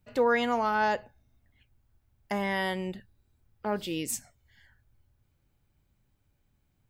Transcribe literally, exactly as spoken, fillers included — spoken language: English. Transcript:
Dorian a lot. And, oh geez.